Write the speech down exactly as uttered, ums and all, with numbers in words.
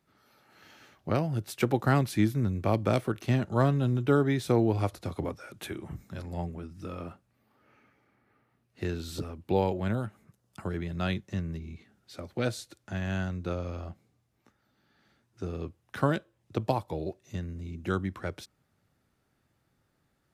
Well, it's Triple Crown season, and Bob Baffert can't run in the Derby, so we'll have to talk about that too, along with uh, his uh, blowout winner, Arabian Night in the Southwest, and uh, the current debacle in the Derby Preps.